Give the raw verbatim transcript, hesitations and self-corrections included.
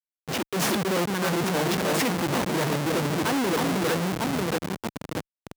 Allora, allora, allora